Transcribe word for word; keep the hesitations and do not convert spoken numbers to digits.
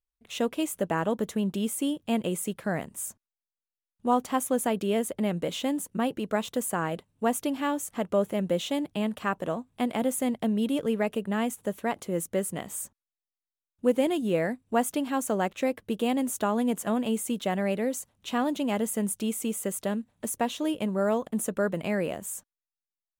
showcased the battle between D C and A C currents. While Tesla's ideas and ambitions might be brushed aside, Westinghouse had both ambition and capital, and Edison immediately recognized the threat to his business. Within a year, Westinghouse Electric began installing its own A C generators, challenging Edison's D C system, especially in rural and suburban areas.